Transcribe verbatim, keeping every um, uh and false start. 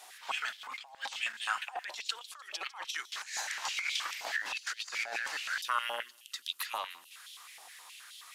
Women, we call it men now. I bet you're still a virgin, aren't you? There's crazy men everywhere. Time to become